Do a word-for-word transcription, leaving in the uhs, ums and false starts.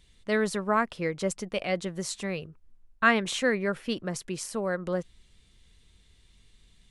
There is a rock here just at the edge of the stream. I am sure your feet must be sore and blistered.